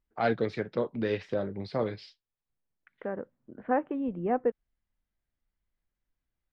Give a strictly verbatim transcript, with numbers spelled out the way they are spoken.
al concierto de este álbum, ¿sabes? Claro, sabes que yo iría, pero